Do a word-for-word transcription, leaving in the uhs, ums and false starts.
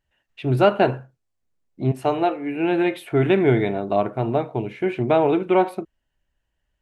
Şimdi zaten insanlar yüzüne direkt söylemiyor genelde. Arkandan konuşuyor. Şimdi ben orada bir duraksadım.